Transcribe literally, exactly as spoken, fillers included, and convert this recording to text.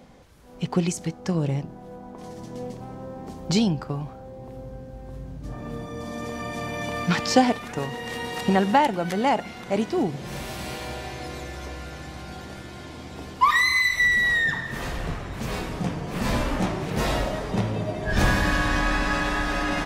E quell'ispettore, Ginko. Ma certo, in albergo a Bel Air eri tu.